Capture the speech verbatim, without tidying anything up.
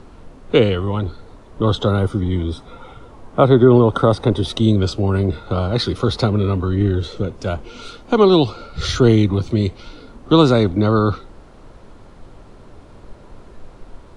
Hey everyone, North Star Knife Reviews. Out here doing a little cross-country skiing this morning. Uh, actually, first time in a number of years, but uh, have my little Schrade with me. Realize I have never